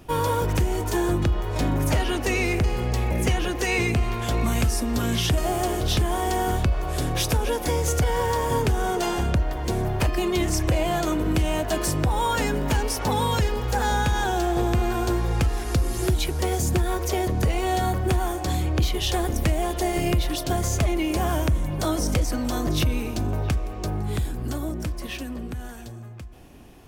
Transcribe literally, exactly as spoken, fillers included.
Где там, где же ты, где же ты, моя сумасшедшая? Что же ты сделала? Так и не спела мне, так споем там, споем там. Ночи без сна, где ты одна, ищешь ответы, ищешь спасения, но здесь он молчит.